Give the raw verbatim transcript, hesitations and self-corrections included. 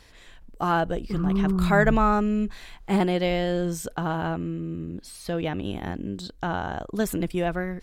Uh, but you can like have cardamom, and it is um, so yummy. And uh, listen, if you ever